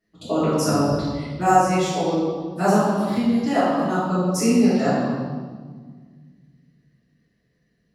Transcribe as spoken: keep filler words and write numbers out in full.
עוד הוצאות, ואז יש עוד, ואז אנחנו מרוויחים יותר, אנחנו מוציאים יותר.